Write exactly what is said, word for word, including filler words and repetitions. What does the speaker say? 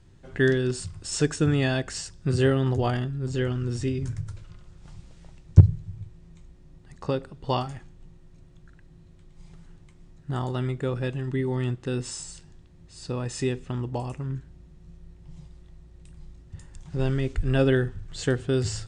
vector is six in the x, zero in the y, and zero in the z. I click apply. Now let me go ahead and reorient this so I see it from the bottom. And then make another surface